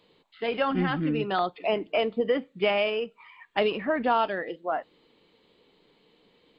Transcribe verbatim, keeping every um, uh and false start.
They don't have mm-hmm. to be milked. And, and to this day, I mean, her daughter is what,